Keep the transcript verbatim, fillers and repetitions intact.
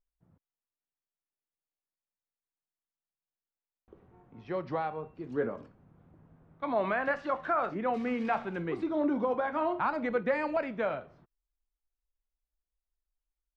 He's your driver. Get rid of him. Come on, man. That's your cousin. He don't mean nothing to me. What's he gonna do? Go back home? I don't give a damn what he does.